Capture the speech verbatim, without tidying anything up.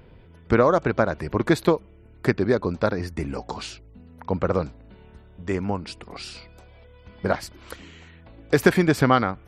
Pero ahora prepárate, porque esto que te voy a contar es de locos. Con perdón, de monstruos. Verás, este fin de semana